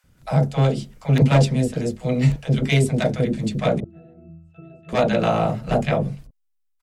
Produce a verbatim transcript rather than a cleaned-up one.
actori, cum le place mie să le spun, pentru că ei sunt actorii principali. Va de la, la treabă.